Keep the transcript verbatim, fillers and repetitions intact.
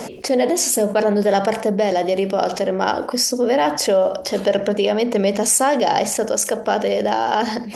Cioè, noi adesso stiamo parlando della parte bella di Harry Potter, ma questo poveraccio, cioè, per praticamente metà saga è stato a scappate da,